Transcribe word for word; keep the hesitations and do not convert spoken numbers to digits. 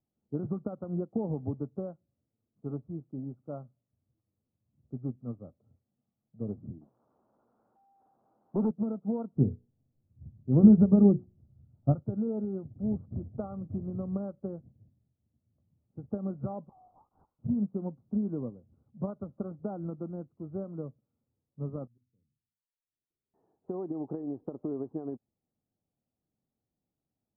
і результатом якого буде те, що російські війська підуть назад до Росії. Будуть миротворці, і вони заберуть артилерію, пушки, танки, міномети, системи залпу. Всім цим обстрілювали багатостраждальну Донецьку землю назад. Сьогодні в Україні стартує весняний